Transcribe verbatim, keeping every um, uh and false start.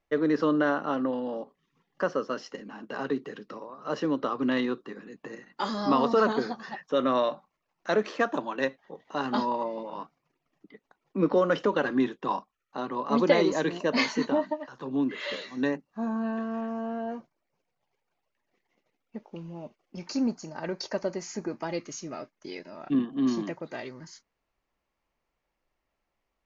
逆にそんな、あの、傘さしてなんて歩いてると足元危ないよって言われて、あまあおそらく、その、歩き方もね、あの、向こうの人から見ると、あの、危ない歩き方をしてたんだと思うんですけどもね。は結構もう、雪道の歩き方ですぐバレてしまうっていうのは聞いたことあります。